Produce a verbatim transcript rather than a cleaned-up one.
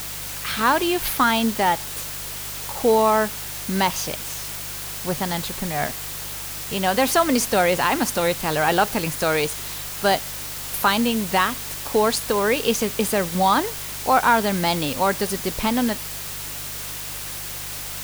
how do you find that core message with an entrepreneur? You know, there's so many stories. I'm a storyteller. I love telling stories. But finding that core story, is it is there one, or are there many, or does it depend on the